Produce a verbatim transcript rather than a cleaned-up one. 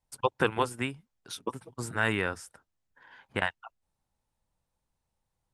شربات الموز دي، شربات الموز نية يا اسطى. يعني